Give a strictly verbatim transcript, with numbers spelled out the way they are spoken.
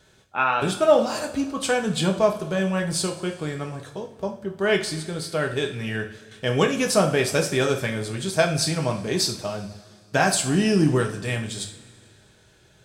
Um, There's been a lot of people trying to jump off the bandwagon so quickly, and I'm like, oh, pump your brakes. He's going to start hitting here. And when he gets on base, that's the other thing, is we just haven't seen him on base a ton. That's really where the damage is